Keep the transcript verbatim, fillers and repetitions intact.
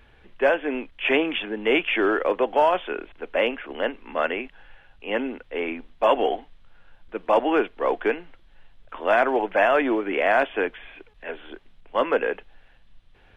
It doesn't change the nature of the losses. The banks lent money in a bubble. The bubble is broken. Collateral value of the assets has plummeted.